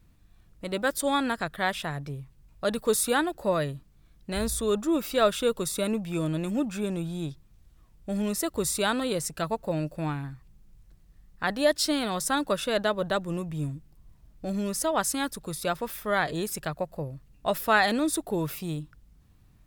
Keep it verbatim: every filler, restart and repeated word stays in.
me de beto on na kakra hwade odi kosua no koe nanso oduru fie a ohwe kosua no bio no ne ho dure no yie ohunu se kosua no ye sika kokonko a ade a chen na osan kohwe dabo dabo no bio ohunu se wasen ato kosua foforo a e sika kokko ofa eno nso ko fie